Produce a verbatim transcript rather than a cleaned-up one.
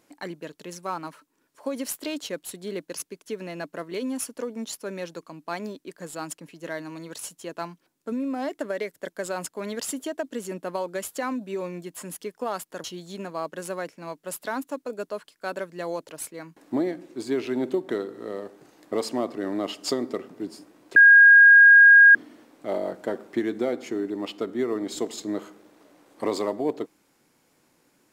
Альберт Резванов. В ходе встречи обсудили перспективные направления сотрудничества между компанией и Казанским федеральным университетом. Помимо этого, ректор Казанского университета презентовал гостям биомедицинский кластер единого образовательного пространства подготовки кадров для отрасли. Мы здесь же не только рассматриваем наш центр как передачу или масштабирование собственных разработок.